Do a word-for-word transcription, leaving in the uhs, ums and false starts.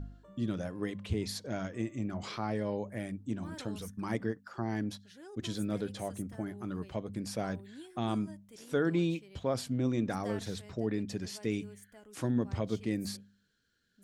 you know, that rape case uh, in, in Ohio, and, you know, in terms of migrant crimes, which is another talking point on the Republican side. Um, thirty plus million dollars has poured into the state from Republicans